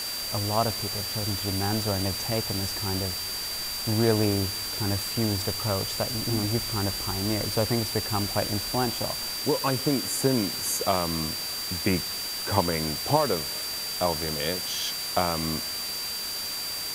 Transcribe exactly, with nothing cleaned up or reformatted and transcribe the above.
A lot of people have chosen to do Manzoor, and they've taken this kind of really kind of fused approach that, you know, you've kind of pioneered. So I think it's become quite influential. Well, I think since um, becoming part of L V M H, um,